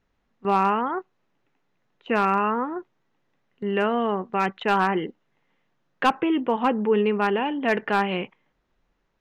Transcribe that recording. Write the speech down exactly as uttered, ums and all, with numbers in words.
वा चा ल वाचाल। कपिल बहुत बोलने वाला लड़का है।